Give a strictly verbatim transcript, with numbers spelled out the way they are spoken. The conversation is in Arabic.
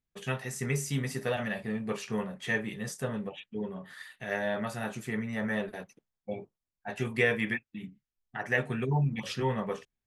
برشلونه تحس ميسي ميسي طالع من اكاديميه برشلونه، تشافي انيستا من برشلونه. آه مثلا هتشوف يمين يامال، هتشوف هتشوف جافي بدري، هتلاقي كلهم برشلونه برشلونه.